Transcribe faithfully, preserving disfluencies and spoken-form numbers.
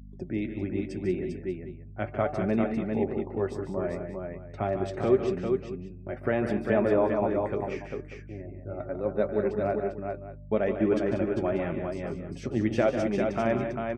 to be, we need to be in. I've talked to many people over the course of my time as coach, and coach, my friends and family all call me coach. And uh, I love that word. It's not what I do, it's kind of who I am. And certainly reach out to me anytime.